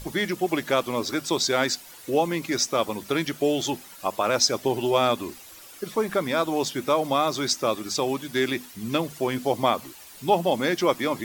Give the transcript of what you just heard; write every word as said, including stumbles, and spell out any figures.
No vídeo publicado nas redes sociais, o homem que estava no trem de pouso aparece atordoado. Ele foi encaminhado ao hospital, mas o estado de saúde dele não foi informado. Normalmente, o avião